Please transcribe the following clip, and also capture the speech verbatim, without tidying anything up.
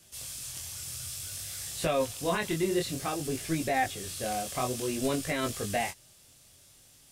So we'll have to do this in probably three batches, uh, probably one pound per batch.